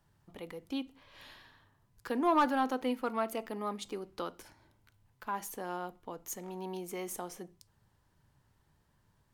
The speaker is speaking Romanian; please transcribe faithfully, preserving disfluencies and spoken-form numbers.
pregătit, că nu am adunat toată informația, că nu am știut tot, ca să pot să minimizez sau să